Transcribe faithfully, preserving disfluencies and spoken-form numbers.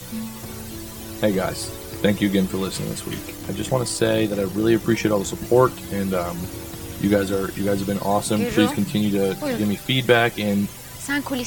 Hey guys, thank you again for listening this week. I just want to say that I really appreciate all the support, and um, you guys are you guys have been awesome. Please continue to give me feedback, and